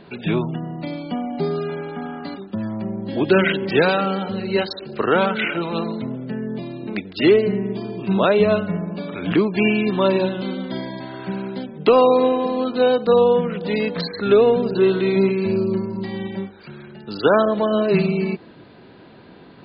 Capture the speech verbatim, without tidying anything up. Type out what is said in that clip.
ждем. У дождя я спрашивал, где моя любимая? Долго дождик слезы лил за мои